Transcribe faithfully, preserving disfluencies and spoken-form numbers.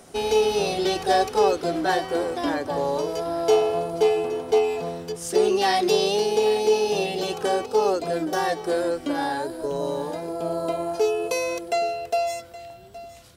Likako gembatu tako Sunyani likako gembatu tako